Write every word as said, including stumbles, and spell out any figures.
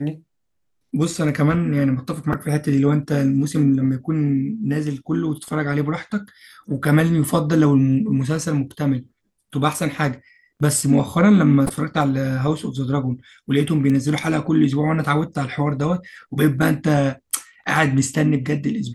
فاهمني؟ بص انا كمان يعني متفق معاك في الحته دي. لو انت الموسم لما يكون نازل كله وتتفرج عليه براحتك، وكمان يفضل لو الم- المسلسل مكتمل تبقى احسن حاجه. بس مؤخرا لما اتفرجت على هاوس اوف ذا دراجون ولقيتهم بينزلوا حلقه كل اسبوع، وانا اتعودت على الحوار دوت، وبقيت بقى انت قاعد مستني بجد الاسبوع